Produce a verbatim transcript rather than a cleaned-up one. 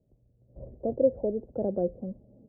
что происходит в карабахе